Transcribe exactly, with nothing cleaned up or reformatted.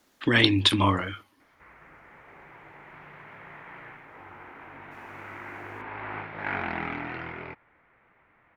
Rain tomorrow.